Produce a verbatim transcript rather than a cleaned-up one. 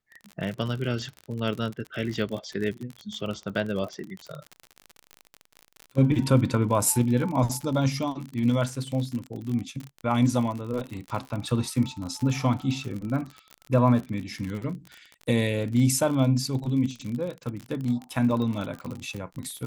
Yani bana birazcık bunlardan detaylıca bahsedebilir misin? Sonrasında ben de bahsedeyim sana. Tabii tabii tabii bahsedebilirim. Aslında ben şu an üniversite son sınıf olduğum için ve aynı zamanda da e, part-time çalıştığım için aslında şu anki iş yerimden devam etmeyi düşünüyorum. E, bilgisayar mühendisi okuduğum için de tabii ki de bir kendi alanımla alakalı bir şey yapmak istiyorum.